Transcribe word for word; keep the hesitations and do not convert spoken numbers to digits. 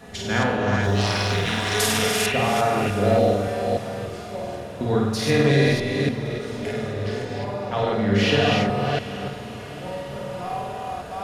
Now lies sky wall, who are timid out of your shell.